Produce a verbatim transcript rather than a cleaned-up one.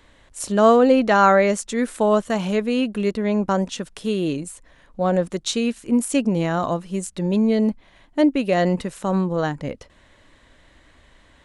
Slowly Darius drew forth a heavy, glittering bunch of keys, one of the chief insignia of his dominion, and began to fumble at it.